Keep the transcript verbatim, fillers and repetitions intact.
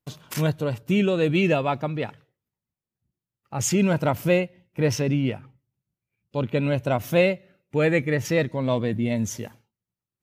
nuestro estilo de vida va a cambiar. Así nuestra fe crecería, porque nuestra fe puede crecer con la obediencia.